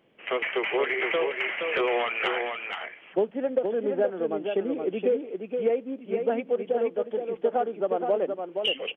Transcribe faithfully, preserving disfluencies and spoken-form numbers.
বলছিলেন ডক্টর মিজানুর রহমান সেলিম। এদিকে টিআইবির নির্বাহী পরিচালক ডক্টর ইফতেখারুজ্জামান বলেন